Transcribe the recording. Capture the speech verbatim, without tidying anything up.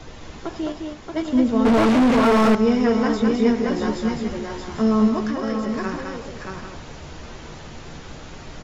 Okay, okay. Let's move on. Uh, we have last one. We have last one. Um, what color is the car?